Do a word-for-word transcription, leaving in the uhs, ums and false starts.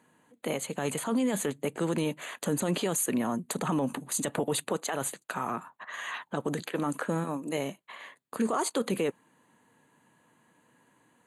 때 제가 이제 성인이었을 때 그분이 전성기였으면 저도 한번 진짜 보고 싶었지 않았을까라고 느낄 만큼 네. 그리고 아직도 되게